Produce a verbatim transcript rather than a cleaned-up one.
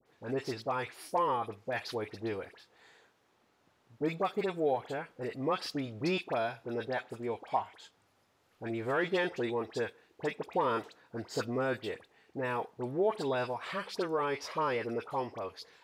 And this is by far the best way to do it. Big bucket of water, and it must be deeper than the depth of your pot. And you very gently want to take the plant and submerge it. Now, the water level has to rise higher than the compost.